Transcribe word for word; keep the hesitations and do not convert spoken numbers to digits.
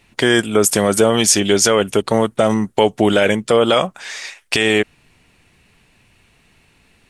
que los temas de domicilio se ha vuelto como tan popular en todo lado que